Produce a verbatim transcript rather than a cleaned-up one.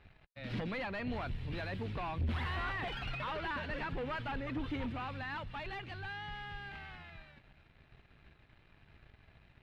ผมไม่อยากได้หมวดผมอยากได้ผู้กองเอาล่ะนะครับผมว่าตอนนี้ทุกทีมพร้อมแล้วไปเล่นกันเลย